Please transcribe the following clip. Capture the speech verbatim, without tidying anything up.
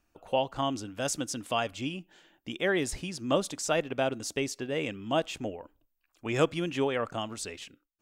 Qualcomm's investments in five G, the areas he's most excited about in the space today, and much more. We hope you enjoy our conversation.